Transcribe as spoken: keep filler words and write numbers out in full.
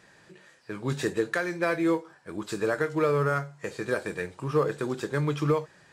el widget del calendario, el widget de la calculadora, etcétera, etcétera. Incluso este widget que es muy chulo,